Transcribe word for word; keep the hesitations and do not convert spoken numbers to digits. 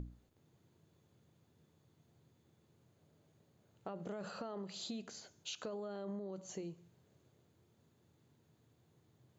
Абрахам Хикс. Шкала эмоций.